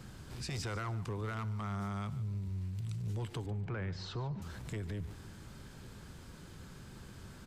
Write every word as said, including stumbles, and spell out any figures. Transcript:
Sì, sarà un programma mh, molto complesso che